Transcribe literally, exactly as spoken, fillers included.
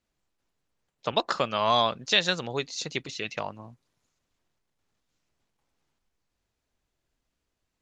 怎么可能？你健身怎么会身体不协调呢？